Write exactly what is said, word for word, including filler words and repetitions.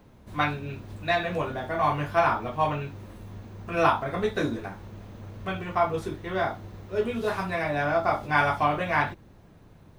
มันแน่นไม่หมดเลยแบงก็นอนไม่ค่อยหลับแล้วพอมันมันหลับมันก็ไม่ตื่นอ่ะมันเป็นความรู้สึกที่แบบเอ้ยไม่รู้จะทำยังไงแล้วแล้วแบบงานละครเป็นงาน